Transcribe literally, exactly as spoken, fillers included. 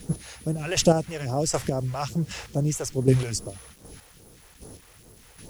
Wenn alle Staaten ihre Hausaufgaben machen, dann ist das Problem lösbar.